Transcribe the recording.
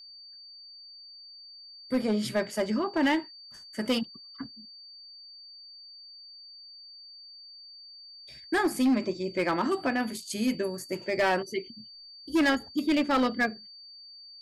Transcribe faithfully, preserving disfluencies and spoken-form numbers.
Porque a gente vai precisar de roupa, né? Você tem. Não, sim, vai ter que pegar uma roupa, né? Um vestido, você tem que pegar, não sei o que. E que, não, e que ele falou pra.